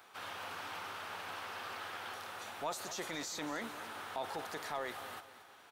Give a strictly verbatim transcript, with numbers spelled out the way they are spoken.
Whilst the chicken is simmering, I'll cook the curry.